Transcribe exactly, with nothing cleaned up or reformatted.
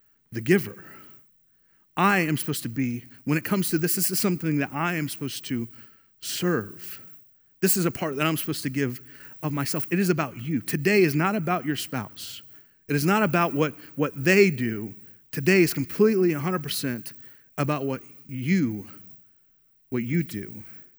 the giver. I am supposed to be, when it comes to this, this is something that I am supposed to serve. This is a part that I'm supposed to give of myself. It is about you. Today is not about your spouse. It is not about what, what they do. Today is completely one hundred percent about what you, what you do.